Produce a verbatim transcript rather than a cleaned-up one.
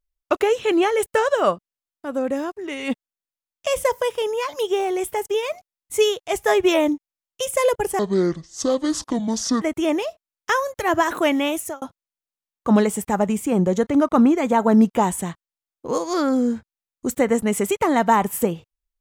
Ok, genial, es todo. Adorable. Eso fue genial, Miguel. ¿Estás bien? Sí, estoy bien. Y solo por saber... A ver, ¿sabes cómo se... ¿detiene? Aún trabajo en eso. Como les estaba diciendo, yo tengo comida y agua en mi casa. Uh, ustedes necesitan lavarse.